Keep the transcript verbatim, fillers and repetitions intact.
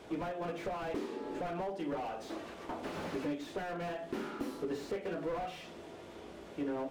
you might want to try, try multi-rods. You can experiment with a stick and a brush, you know,